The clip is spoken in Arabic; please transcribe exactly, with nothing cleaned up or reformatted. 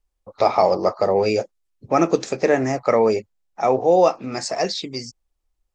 مصلحة ولا كروية؟ وانا كنت فاكرها ان هي كروية، او هو ما سألش